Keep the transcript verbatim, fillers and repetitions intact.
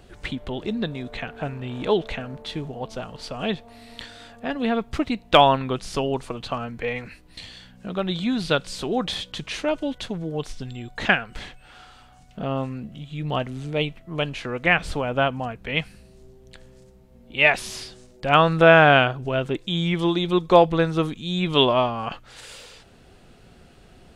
people in the new camp and the old camp towards our side. And we have a pretty darn good sword for the time being. I'm going to use that sword to travel towards the new camp. Um, you might venture a guess where that might be. Yes, down there, where the evil, evil goblins of evil are.